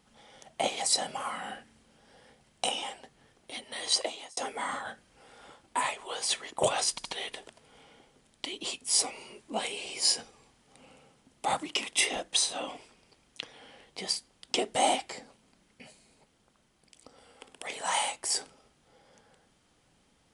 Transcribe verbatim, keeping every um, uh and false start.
A S M R. And in this A S M R, I was requested to eat some Lay's barbecue chips, so just get back, relax,